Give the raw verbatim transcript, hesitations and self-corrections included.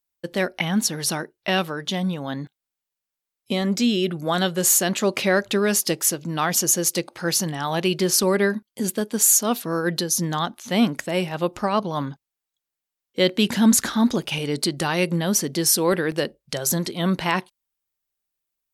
that their answers are ever genuine. Indeed, one of the central characteristics of narcissistic personality disorder is that the sufferer does not think they have a problem. It becomes complicated to diagnose a disorder that doesn't impact